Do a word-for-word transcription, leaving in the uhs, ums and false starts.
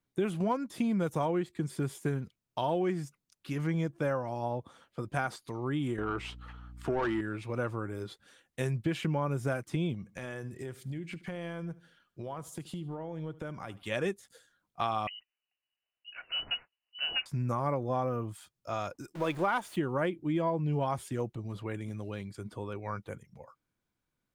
there's one team that's always consistent, always giving it their all for the past three years, four years, whatever it is. And Bishamon is that team. And if New Japan wants to keep rolling with them, I get it. Uh, it's not a lot of uh, like last year, right? We all knew Aussie Open was waiting in the wings until they weren't anymore.